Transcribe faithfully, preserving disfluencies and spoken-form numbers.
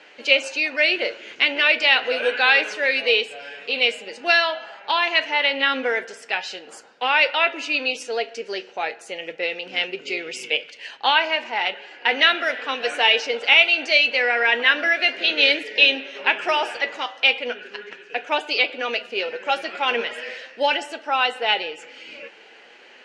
suggest you read it, and no doubt we will go through this in estimates. Well, I have had a number of discussions. I, I presume you selectively quote Senator Birmingham, with due respect. I have had a number of conversations, and indeed there are a number of opinions in across, eco econ across the economic field, across economists. What a surprise that is.